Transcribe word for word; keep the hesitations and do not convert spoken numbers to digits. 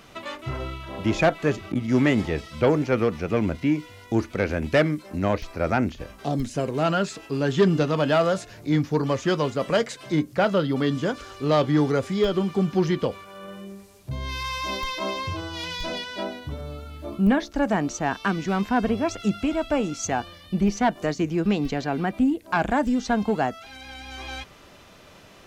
Dissabtes i diumenges d'onze a dotze del matí us presentem Nostra Dansa. Amb sardanes, l'agenda de ballades, informació dels aplecs i cada diumenge la biografia d'un compositor. Nostra Dansa, amb Joan Fàbregas i Pere Païssa. Dissabtes i diumenges al matí a Ràdio Sant Cugat.